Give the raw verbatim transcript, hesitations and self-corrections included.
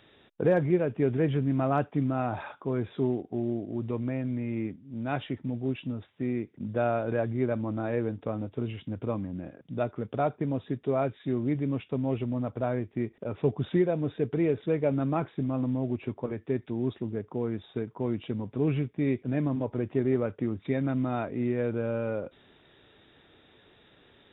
reagirati određenim alatima koje su u, u domeni naših mogućnosti da reagiramo na eventualne tržišne promjene. Dakle, pratimo situaciju, vidimo što možemo napraviti, fokusiramo se prije svega na maksimalno moguću kvalitetu usluge koju, se, koju ćemo pružiti. Nemamo pretjerivati u cijenama jer